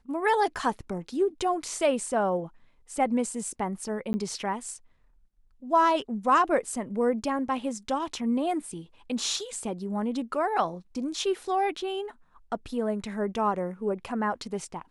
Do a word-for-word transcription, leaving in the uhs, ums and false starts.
"Marilla Cuthbert, you don't say so," said Missus Spencer in distress. "Why, Robert sent word down by his daughter Nancy, and she said you wanted a girl, didn't she, Flora Jane?" appealing to her daughter, who had come out to the step.